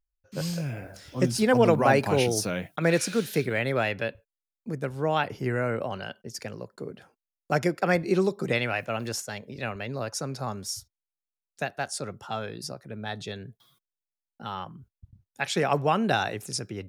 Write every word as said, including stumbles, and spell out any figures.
Yeah. It's, you know what, Michael, I should say. I mean, it's a good figure anyway, but with the right hero on it, it's going to look good. Like, I mean, it'll look good anyway, but I'm just saying, you know what I mean? Like sometimes that, that sort of pose, I could imagine. Um, actually, I wonder if this would be a